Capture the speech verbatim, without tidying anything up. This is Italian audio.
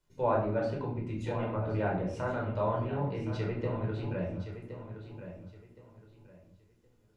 Partecipò a diverse competizioni amatoriali a San Antonio e ricevette numerosi premi.